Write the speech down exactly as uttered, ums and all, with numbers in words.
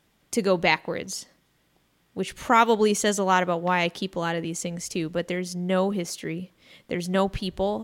to go backwards, which probably says a lot about why I keep a lot of these things too. But there's no history. There's no people.